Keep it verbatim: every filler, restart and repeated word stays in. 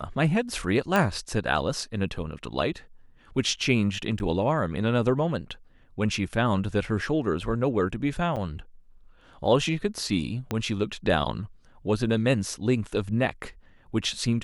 my head's free at last," said Alice, in a tone of delight, which changed into alarm in another moment, when she found that her shoulders were nowhere to be found. All she could see, when she looked down, was an immense length of neck, which seemed